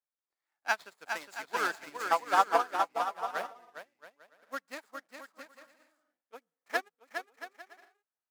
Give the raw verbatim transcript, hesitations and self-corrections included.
That's just a fancy word. We're different. We're different.